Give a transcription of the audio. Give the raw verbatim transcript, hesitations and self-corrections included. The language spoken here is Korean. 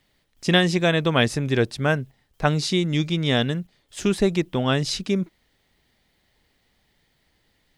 지난 시간에도 말씀드렸지만 당시 뉴기니아는 수세기 동안 식인